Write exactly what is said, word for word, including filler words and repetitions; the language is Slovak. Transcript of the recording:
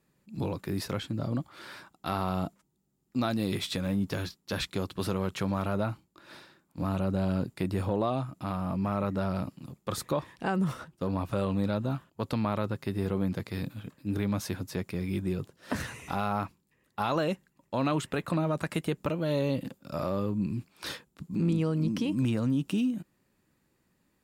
bolo kedy strašne dávno. A na nej ešte není ťaž, ťažké odpozorovať, čo má rada. Má rada, keď je holá a má rada prsko. Áno. To má veľmi rada. Potom má rada, keď jej robím také grimasy, hociaký jak idiot. A, ale ona už prekonáva také tie prvé um, mílniky. mílniky.